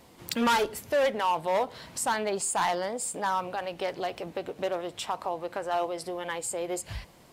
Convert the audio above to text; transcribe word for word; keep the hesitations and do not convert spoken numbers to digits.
my third novel, Sunday Silence. Now I'm going to get like a big bit of a chuckle because I always do when I say this.